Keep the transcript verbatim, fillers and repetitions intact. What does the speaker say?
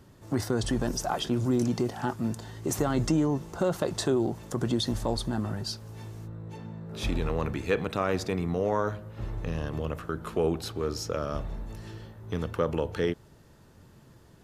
refers to events that actually really did happen. It's the ideal, perfect tool for producing false memories. She didn't want to be hypnotized anymore, and one of her quotes was uh, in the Pueblo paper.